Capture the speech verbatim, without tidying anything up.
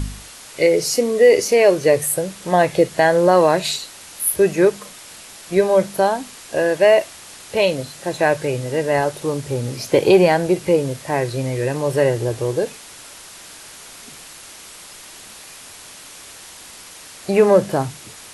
Ee, şimdi şey alacaksın marketten: lavaş, sucuk, yumurta e, ve peynir. Kaşar peyniri veya tulum peyniri. İşte eriyen bir peynir, tercihine göre mozzarella da olur. Yumurta.